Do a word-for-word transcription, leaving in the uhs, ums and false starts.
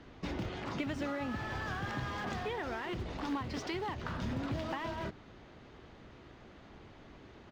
Give us a ring. Yeah, right. I might just do that. Bye.